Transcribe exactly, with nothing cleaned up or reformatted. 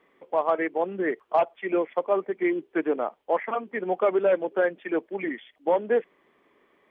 পাহাড়ে বন্ধে আজ ছিল সকাল থেকে উত্তেজনা। অশান্তির মোকাবিলায় মোতায়েন ছিল পুলিশ। বন্ধে